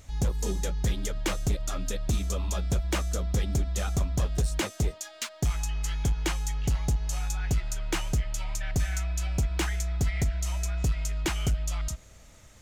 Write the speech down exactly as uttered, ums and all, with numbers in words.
No food up in your bucket, I'm the evil motherfucker. When you die, I'm about to stick it.